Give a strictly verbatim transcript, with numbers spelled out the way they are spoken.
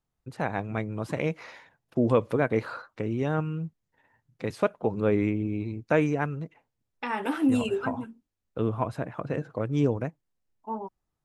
trả hàng mành nó sẽ phù hợp với cả cái cái um, cái suất của người Tây ăn ấy, À nó thì họ nhiều anh họ hả? ừ họ sẽ họ sẽ có nhiều đấy. Ồ.